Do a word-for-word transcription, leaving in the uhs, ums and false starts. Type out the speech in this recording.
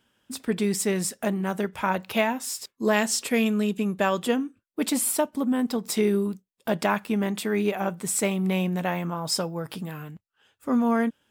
produces another podcast, Last Train Leaving Belgium, which is supplemental to a documentary of the same name that I am also working on. For more